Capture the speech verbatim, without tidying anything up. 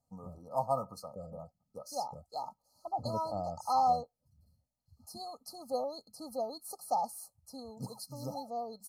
movie. A hundred percent. Yeah. Yes. Yeah. Yes. Yeah. And cast, uh, right. to to very to varied success, to extremely varied